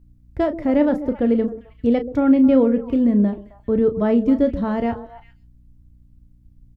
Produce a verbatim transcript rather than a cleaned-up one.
ക ഖരവസ്തുക്കളിലും ഇലക്ട്രോണിന്റെ ഒഴുക്കിൽ നിന്ന് ഒരു വൈദ്യുതധാര